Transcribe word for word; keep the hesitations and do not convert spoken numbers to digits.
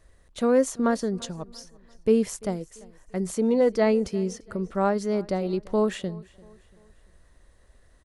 Choice mutton chops, beef steaks, and similar dainties comprise their daily portion.